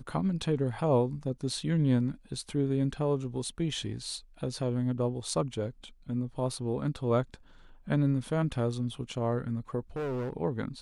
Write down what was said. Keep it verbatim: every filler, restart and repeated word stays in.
The commentator held that this union is through the intelligible species, as having a double subject, in the possible intellect, and in the phantasms which are in the corporeal organs.